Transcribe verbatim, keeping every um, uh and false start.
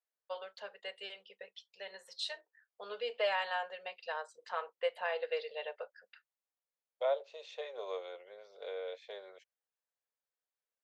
olur tabii dediğim gibi kitleniz için. Onu bir değerlendirmek lazım tam detaylı verilere bakıp. Belki şey de olabilir. Biz e, şey de